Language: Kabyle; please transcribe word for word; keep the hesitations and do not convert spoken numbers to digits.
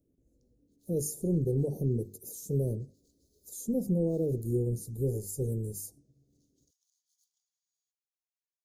Asefru n Ben Muḥemmed tecnan, tecna-t Newwara deg yiwen seg yiḍebsiyen-is.